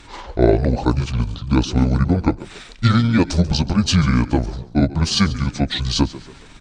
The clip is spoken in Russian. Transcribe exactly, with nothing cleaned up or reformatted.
новых родителей для своего ребенка или нет, вы бы запретили это, плюс семь девятьсот шестьдесят